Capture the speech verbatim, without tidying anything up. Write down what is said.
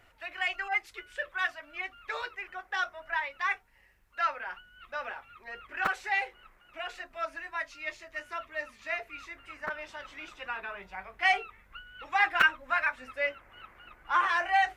Tak Rajdołeczki, przepraszam, nie tu, tylko tam poprawię, tak? Dobra, dobra. Proszę, proszę pozrywać jeszcze te sople z drzew i szybciej zawieszać liście na gałęziach, okej? Okay? Uwaga, uwaga wszyscy! Aha, ref,